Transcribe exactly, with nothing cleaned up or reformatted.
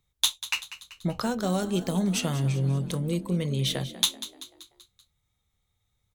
mukaaga wagitaho mushanju notunga ikumi n'ishatu.